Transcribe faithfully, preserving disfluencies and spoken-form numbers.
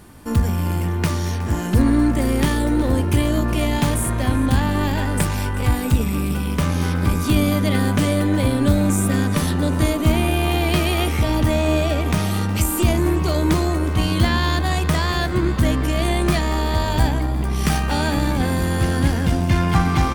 Aún te amo y creo que hasta más que ayer. La hiedra venenosa no te deja ver. Me siento mutilada y tan pequeña. Ah.